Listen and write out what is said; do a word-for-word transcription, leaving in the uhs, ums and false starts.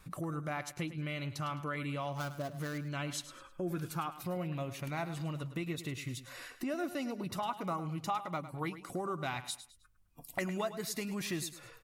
quarterbacks, Peyton Manning, Tom Brady, all have that very nice over-the-top throwing motion. That is one of the biggest issues. The other thing that we talk about when we talk about great quarterbacks and what distinguishes